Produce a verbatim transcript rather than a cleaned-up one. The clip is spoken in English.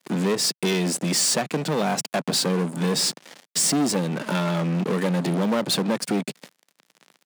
this is the second to last episode of this season. Um, we're going to do one more episode next week.